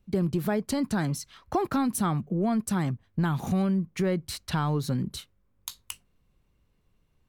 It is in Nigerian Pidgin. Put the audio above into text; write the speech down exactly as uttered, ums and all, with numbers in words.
dem divide ten times, come count am one time, na one hundred thousand.